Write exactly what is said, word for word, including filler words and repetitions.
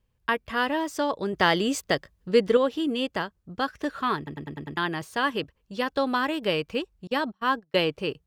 अट्ठारह सौ उनतालीस तक विद्रोही नेता बख्त ख़ान, नाना साहिब या तो मारे गए थे या भाग गए थे।